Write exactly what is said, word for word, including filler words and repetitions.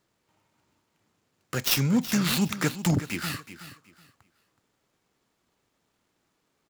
Почему ты жутко тупишь?